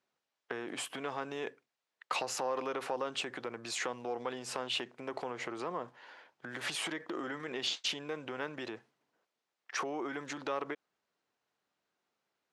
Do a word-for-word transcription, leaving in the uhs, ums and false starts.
E, üstüne hani kas ağrıları falan çekiyordu. Hani biz şu an normal insan şeklinde konuşuyoruz ama Luffy sürekli ölümün eşiğinden dönen biri. Çoğu ölümcül darbe